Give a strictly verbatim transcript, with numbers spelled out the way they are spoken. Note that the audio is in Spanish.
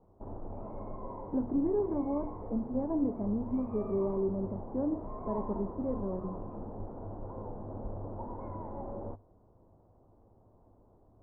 Los primeros robots empleaban mecanismos de realimentación para corregir errores.